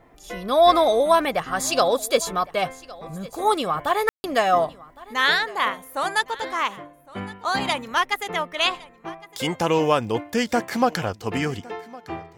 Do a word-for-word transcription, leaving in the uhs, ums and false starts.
昨日の大雨で橋が落ちてしまって向こうに渡れないんだよ。なんだ、そんなことかい。おいらに任せておくれ。金太郎は乗っていた熊から飛び降り、